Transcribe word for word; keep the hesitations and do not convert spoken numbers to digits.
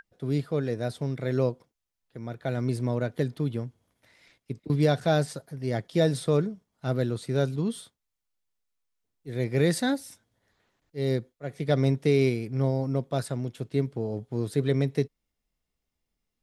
A tu hijo le das un reloj que marca la misma hora que el tuyo y tú viajas de aquí al sol a velocidad luz y regresas, eh, prácticamente no, no pasa mucho tiempo, o posiblemente